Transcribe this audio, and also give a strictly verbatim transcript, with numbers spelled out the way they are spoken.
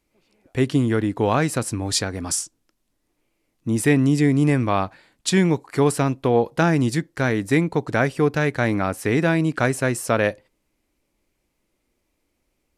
北京よりご挨拶申し上げます。にせんにじゅうにねんは中国共産党だいにじゅっかい全国代表大会が盛大に開催され、